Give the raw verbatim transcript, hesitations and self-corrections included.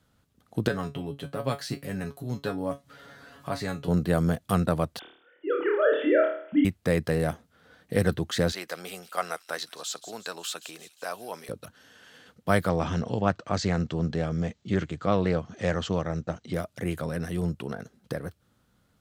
Kuten on tullut jo tavaksi ennen kuuntelua, asiantuntijamme antavat jonkinlaisia viitteitä ja ehdotuksia siitä, mihin kannattaisi tuossa kuuntelussa kiinnittää huomiota. Paikallahan ovat asiantuntijamme Jyrki Kallio, Eero Suoranta ja Riika-Leena Juntunen. Tervetuloa.